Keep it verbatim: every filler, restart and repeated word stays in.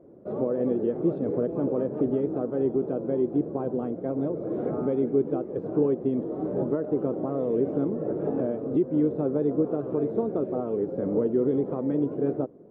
For energy efficient, for example, F P G As are very good at very deep pipeline kernels, very good at exploiting vertical parallelism. Uh, G P Us are very good at horizontal parallelism, where you really have many threads that